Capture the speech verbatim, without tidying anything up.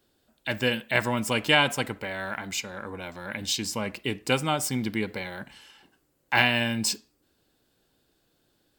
And then everyone's like, yeah, it's like a bear, I'm sure, or whatever. And she's like, it does not seem to be a bear. And